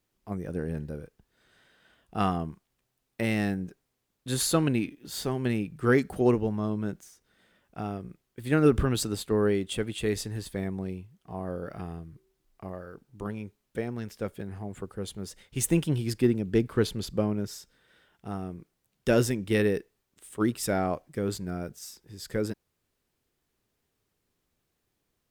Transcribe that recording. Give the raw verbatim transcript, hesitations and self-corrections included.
on the other end of it. Um, and just so many, so many great quotable moments. Um, if you don't know the premise of the story, Chevy Chase and his family are um, are bringing family and stuff in home for Christmas. He's thinking he's getting a big Christmas bonus, um, doesn't get it, freaks out, goes nuts. His cousin